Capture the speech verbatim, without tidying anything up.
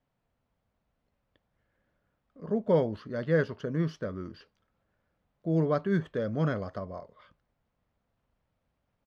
Rukous ja Jeesuksen ystävyys kuuluvat yhteen monella tavalla.